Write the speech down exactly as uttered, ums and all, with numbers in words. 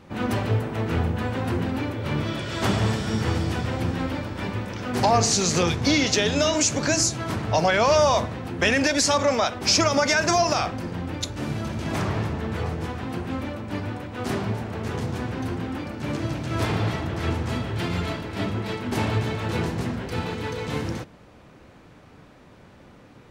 Arsızlığı iyice eline almış bu kız. Ama yok, benim de bir sabrım var. Şurama geldi vallahi.